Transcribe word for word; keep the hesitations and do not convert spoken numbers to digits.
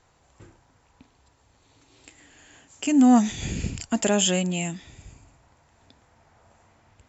кино отражение